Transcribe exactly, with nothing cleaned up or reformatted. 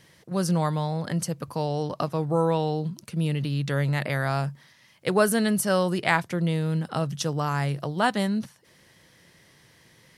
was normal and typical of a rural community during that era. It wasn't until the afternoon of July eleventh